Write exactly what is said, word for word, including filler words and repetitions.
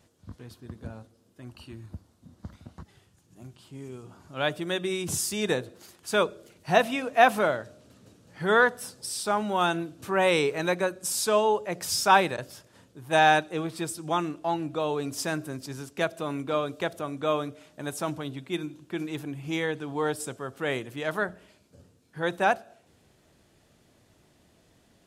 Praise be to God. Thank you. Thank you. All right, you may be seated. So, have you ever heard someone pray and they got so excited that it was just one ongoing sentence, it just kept on going, kept on going, and at some point you couldn't, couldn't even hear the words that were prayed? Have you ever heard that?